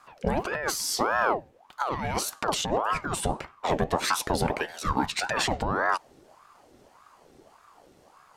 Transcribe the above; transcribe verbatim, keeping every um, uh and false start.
No i teraz jest potrzebnych osób, żeby to wszystko zorganizować, czy da się to?